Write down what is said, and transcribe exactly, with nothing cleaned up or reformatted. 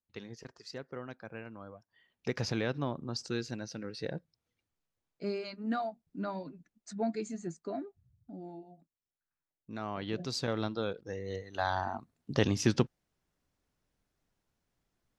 Inteligencia artificial, pero una carrera nueva. ¿De casualidad no, no estudias en esa universidad? Eh, no, no, supongo que dices SCOM o, No, yo te o- estoy hablando de, de la, del Instituto